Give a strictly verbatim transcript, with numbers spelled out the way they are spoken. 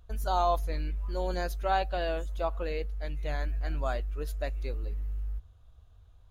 Variants are often known as Tricolor, Chocolate, and Tan and White respectively.